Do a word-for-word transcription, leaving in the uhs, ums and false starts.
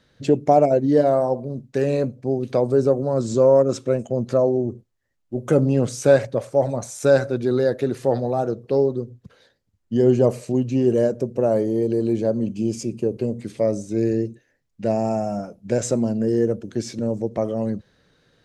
Eu pararia algum tempo, talvez algumas horas, para encontrar o, o caminho certo, a forma certa de ler aquele formulário todo. E eu já fui direto para ele, ele já me disse que eu tenho que fazer da, dessa maneira, porque senão eu vou pagar um